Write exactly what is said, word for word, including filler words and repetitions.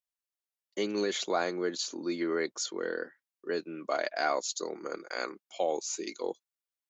English language lyrics were written by Al Stillman and Paul Siegel.